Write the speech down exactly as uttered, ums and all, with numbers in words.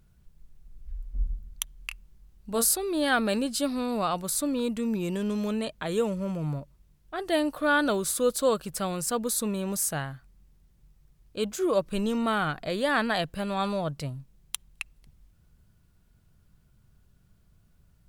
Bosome a m'ani gye ho wɔ abosome dumienu no mu ne ayɛnhu mmɔmmɔ. Adɛn koraa na osuo tɔ okita wo nsa bosome mu saa? Eduru ɔpanim a ɛyɛ a na ɛpɛ no ano ɔden.